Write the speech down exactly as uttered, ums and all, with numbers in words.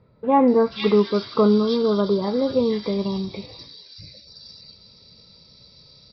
Eran dos grupos con número variable de integrantes.